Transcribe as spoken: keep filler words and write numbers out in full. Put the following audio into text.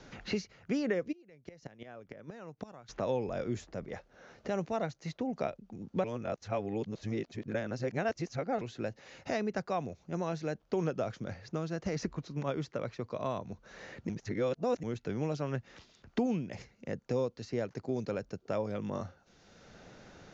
Siis viiden, viiden kesän jälkeen meidän on parasta olla jo ystäviä. Teillä on parasta, siis tulkaa, mä olen näitä saavullut viitsyytyleenä sekä näitä sit saa kasvua silleen, että hei mitä kamu? Ja mä oon silleen, että tunnetaanko me? Sitten on se, että hei sä kutsut mua ystäväksi joka aamu. Niin sekin on, että oot mun ystäviä. Mulla on sellainen tunne, että te ootte siellä, te kuuntelette tätä ohjelmaa